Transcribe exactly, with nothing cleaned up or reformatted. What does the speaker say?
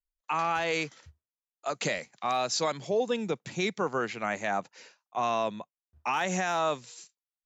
I okay. Uh, so I'm holding the paper version I have. Um, I have